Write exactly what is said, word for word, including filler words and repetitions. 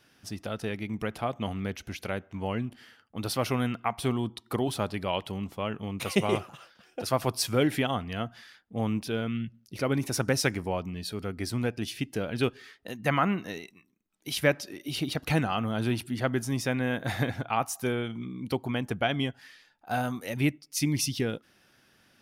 Da hat er ja gegen Bret Hart noch ein Match bestreiten wollen. Und das war schon ein absolut großartiger Autounfall. Und das war, ja. das war vor zwölf Jahren, ja. Und ähm, ich glaube nicht, dass er besser geworden ist oder gesundheitlich fitter. Also äh, der Mann, äh, ich werde, ich, ich habe keine Ahnung. Also ich, ich habe jetzt nicht seine Arztdokumente bei mir. Ähm, er wird ziemlich sicher